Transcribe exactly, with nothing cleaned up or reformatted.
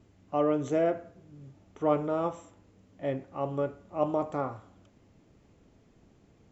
Aurangzeb Pranav and Amartya